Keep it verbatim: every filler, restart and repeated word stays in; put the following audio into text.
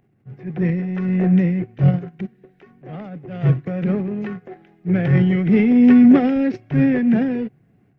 देने का वादा करो, मैं यूं ही मस्त न